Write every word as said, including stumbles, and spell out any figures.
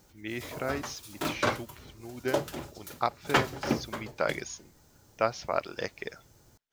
Milchreis mit Schupfnudeln und Apfelmus zum Mittagessen. Das war lecker.